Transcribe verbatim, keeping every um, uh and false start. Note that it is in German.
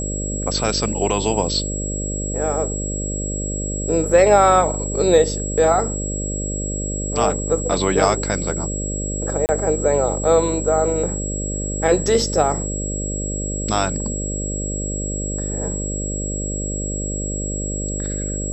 Was heißt denn oder sowas? Ja, ein Sänger nicht, ja? Nein, Was, also ja, ja, kein Sänger. Ja, kein Sänger. Ähm, dann ein Dichter. Nein.